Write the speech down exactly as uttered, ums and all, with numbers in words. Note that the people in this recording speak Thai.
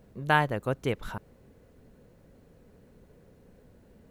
ได้แต่ก็เจ็บครับ